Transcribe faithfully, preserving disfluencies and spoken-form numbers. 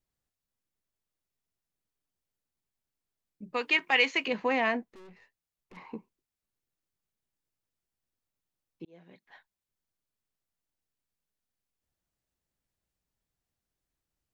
Póker parece que fue antes. Sí, es verdad.